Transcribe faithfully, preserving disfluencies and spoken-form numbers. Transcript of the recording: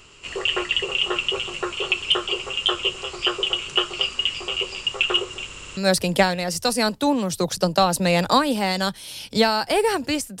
Myöskin käynyt. Ja siis tosiaan tunnustukset on taas meidän aiheena. Ja eiköhän pistetä